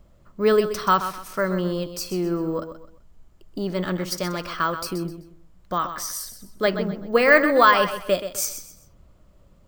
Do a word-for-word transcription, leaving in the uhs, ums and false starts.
really tough for me to even understand like how to box. Like, where do I fit